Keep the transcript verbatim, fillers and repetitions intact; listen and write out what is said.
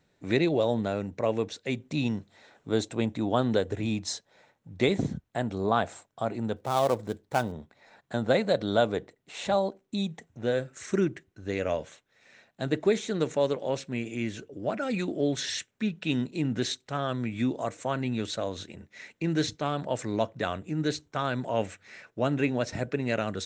very well-known Proverbs eighteen, verse twenty-one, that reads, "Death and life are in the power of the tongue, and they that love it shall eat the fruit thereof." And the question the Father asked me is, what are you all speaking in this time you are finding yourselves in, in this time of lockdown, in this time of wondering what's happening around us?